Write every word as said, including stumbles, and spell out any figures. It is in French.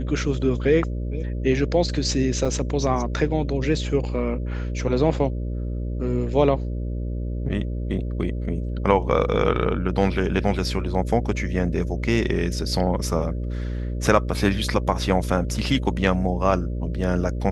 quelque chose de vrai. Et je pense que c'est ça, ça pose un très grand danger sur, euh, sur les enfants. Euh, voilà. Oui, oui, oui, oui. Alors, euh, le danger, les dangers sur les enfants que tu viens d'évoquer, et ce sont, ça, c'est la, c'est juste la partie enfin psychique ou bien morale, ou bien la